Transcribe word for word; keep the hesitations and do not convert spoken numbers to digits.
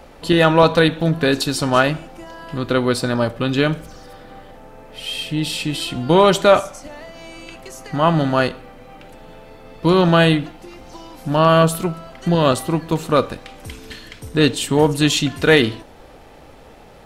Ok, am luat trei puncte, ce să mai... Nu trebuie să ne mai plângem. Și, și, și... Bă, ăștia... Mamă, mai... Bă, mai... M-a strupt... Mă, a strupt-o, frate. Deci, optzeci și trei.